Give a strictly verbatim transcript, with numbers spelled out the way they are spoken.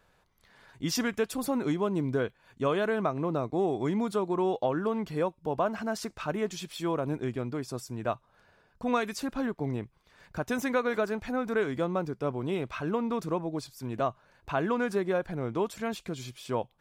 이십일 대 초선 의원님들, 여야를 막론하고 의무적으로 언론개혁법안 하나씩 발의해 주십시오라는 의견도 있었습니다. 콩아이디 칠팔육공님, 같은 생각을 가진 패널들의 의견만 듣다 보니 반론도 들어보고 싶습니다. 반론을 제기할 패널도 출연시켜 주십시오.